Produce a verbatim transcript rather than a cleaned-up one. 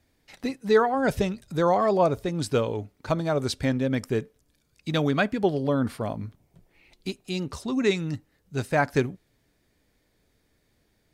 There are a thing. There are a lot of things, though, coming out of this pandemic that, you know, we might be able to learn from, I- including the fact that